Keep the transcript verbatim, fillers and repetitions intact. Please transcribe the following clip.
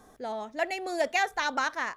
หรอแล้วในมือแก้วสตาร์บัคอะ